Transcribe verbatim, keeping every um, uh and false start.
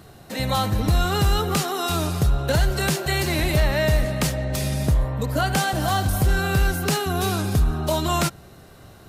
Aklımı döndüm deliye, bu kadar haksızlık olur.